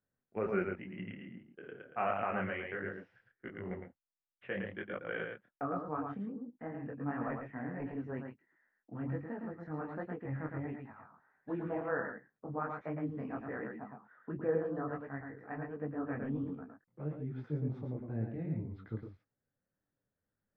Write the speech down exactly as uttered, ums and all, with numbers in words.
was it the uh, animators who changed it a bit? I was watching, and my wife turned, and she was like, why does that look so much like a fairy tale? We've never watched anything of fairy tale. We barely know the characters. I don't even know their name. But you've seen some of their games, because